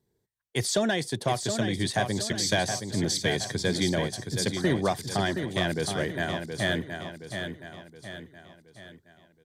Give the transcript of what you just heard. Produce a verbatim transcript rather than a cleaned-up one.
It's so nice to talk it's to so somebody nice who's having success having in the space, because as you know, it's, it's a pretty rough time for cannabis right now. And, and, and, and, and, and, and